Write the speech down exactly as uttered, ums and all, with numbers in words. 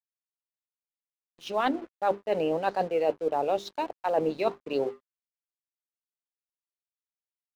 Joan va obtenir una candidatura a l'Oscar a la millor actriu.